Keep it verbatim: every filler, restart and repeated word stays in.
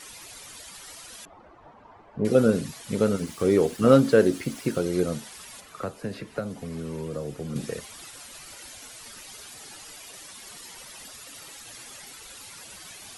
이거는 이거는 거의 오만 원짜리 피티 가격이랑 같은 식단 공유라고 보면 돼.